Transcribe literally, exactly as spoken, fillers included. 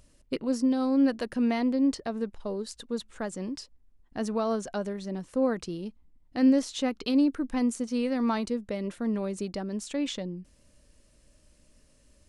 It was known that the commandant of the post was present, as well as others in authority, and this checked any propensity there might have been for noisy demonstration.